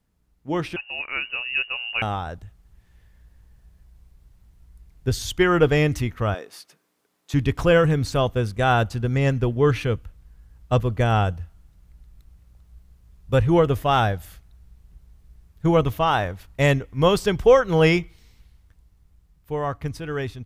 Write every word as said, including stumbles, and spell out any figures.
Worship God. The spirit of Antichrist, to declare himself as God, to demand the worship of a God. But who are the five? Who are the five? And most importantly, for our consideration